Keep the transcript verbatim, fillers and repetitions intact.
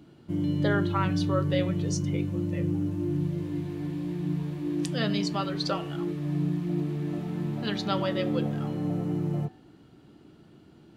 there are times where they would just take what they want. And these mothers don't know. And there's no way they would know.